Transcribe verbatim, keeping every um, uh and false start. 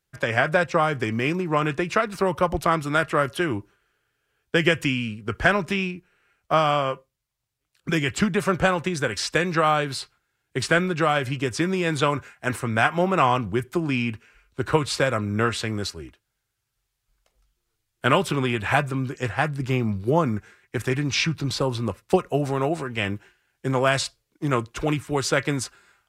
They had that drive. They mainly run it. They tried to throw a couple times on that drive too. They get the the penalty. Uh, they get two different penalties that extend drives, extend the drive. He gets in the end zone, and from that moment on, with the lead, the coach said, "I'm nursing this lead." And ultimately, it had them. It had the game won if they didn't shoot themselves in the foot over and over again in the last, you know, twenty-four seconds